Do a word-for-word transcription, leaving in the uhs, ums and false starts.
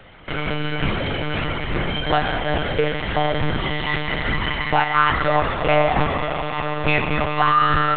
But I don't care if you want.